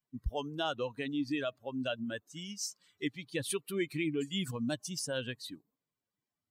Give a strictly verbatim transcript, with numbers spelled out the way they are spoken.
promenade, organisé la promenade Matisse, et puis qui a surtout écrit le livre Matisse à Ajaccio.